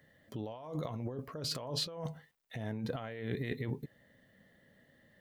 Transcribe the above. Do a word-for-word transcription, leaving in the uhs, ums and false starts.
blog on WordPress also, and I it, it,